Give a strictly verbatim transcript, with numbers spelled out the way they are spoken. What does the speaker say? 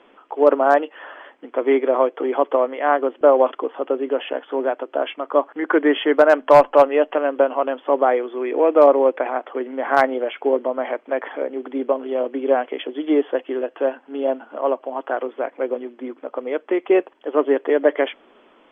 a kormány, mint a végrehajtói hatalmi ág, az beavatkozhat az igazságszolgáltatásnak a működésében, nem tartalmi értelemben, hanem szabályozói oldalról, tehát hogy hány éves korban mehetnek nyugdíjban ugye a bírák és az ügyészek, illetve milyen alapon határozzák meg a nyugdíjuknak a mértékét. Ez azért érdekes,